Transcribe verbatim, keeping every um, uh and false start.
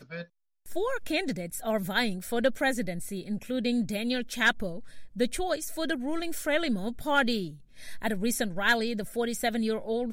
Four candidates are vying for the presidency, including Daniel Chapo, the choice for the ruling Frelimo party. At a recent rally, the forty-seven-year-old